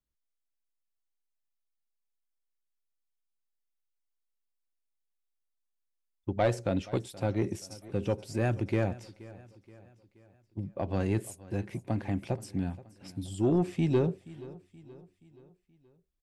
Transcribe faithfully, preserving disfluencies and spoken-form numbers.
Du weißt gar nicht, heutzutage ist der Job sehr begehrt. Aber jetzt, da kriegt man keinen Platz mehr. Das sind so viele.